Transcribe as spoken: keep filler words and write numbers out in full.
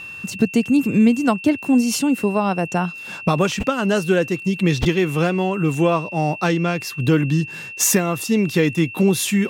Un petit peu de technique. Mehdi, dans quelles conditions il faut voir Avatar ? Bah, moi, je suis pas un as de la technique, mais je dirais vraiment le voir en IMAX ou Dolby. C'est un film qui a été conçu